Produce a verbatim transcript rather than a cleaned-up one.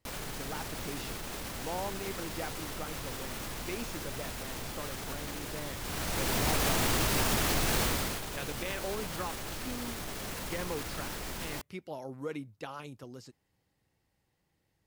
dilapidation. Long neighborhood Japanese grindstone when bases of that band started a brand new band. Now the band only dropped two demo tracks and people are already dying to listen.